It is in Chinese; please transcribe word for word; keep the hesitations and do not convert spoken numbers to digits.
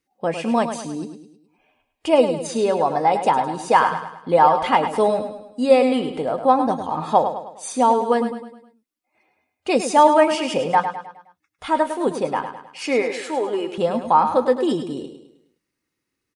我是莫奇。这一期我们来讲一下辽太宗耶律德光的皇后萧温。这萧温是谁呢？他的父亲呢是述律平皇后的弟弟。